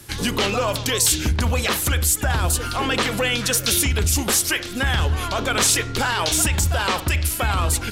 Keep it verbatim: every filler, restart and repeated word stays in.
You gon' love this, the way I flip styles. I'll make it rain just to see the truth stripped now. I got a shit pal, six style, thick files.